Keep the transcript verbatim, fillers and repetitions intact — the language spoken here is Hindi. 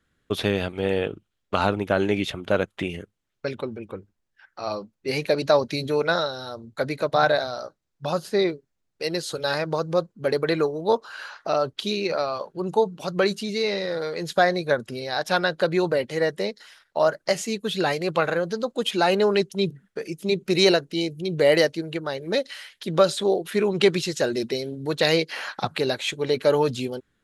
उसे हमें बाहर निकालने की क्षमता रखती हैं। बिल्कुल बिल्कुल। अ, यही कविता होती है जो ना कभी कभार बहुत से मैंने सुना है बहुत बहुत बड़े बड़े लोगों को अ, कि अ, उनको बहुत बड़ी चीजें इंस्पायर नहीं करती हैं। अचानक कभी वो बैठे रहते हैं और ऐसी ही कुछ लाइनें पढ़ रहे होते हैं तो कुछ लाइनें उन्हें इतनी इतनी प्रिय लगती है, इतनी बैठ जाती है उनके माइंड में कि बस वो फिर उनके पीछे चल देते हैं। वो चाहे आपके लक्ष्य को लेकर हो, जीवन